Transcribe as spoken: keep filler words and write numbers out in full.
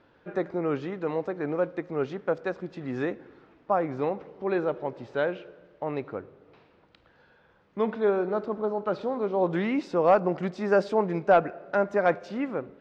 Technologie, de montrer que les nouvelles technologies peuvent être utilisées, par exemple, pour les apprentissages en école. Donc, le, notre présentation d'aujourd'hui sera donc l'utilisation d'une table interactive